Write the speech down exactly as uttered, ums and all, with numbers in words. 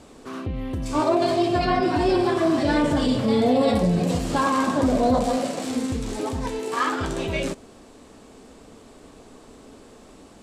Oo, may kapatid ko yung nakandyan sa likod. Sa sa loob.